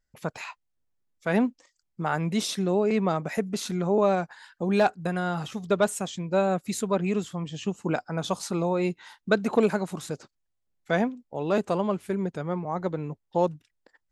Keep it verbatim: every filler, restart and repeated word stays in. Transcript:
فتح. فاهم؟ ما عنديش اللي هو ايه، ما بحبش اللي هو اقول لا ده انا هشوف ده بس عشان ده فيه سوبر هيروز فمش هشوفه. لا انا شخص اللي هو ايه، بدي كل حاجه فرصتها. فاهم؟ والله طالما الفيلم تمام وعجب النقاد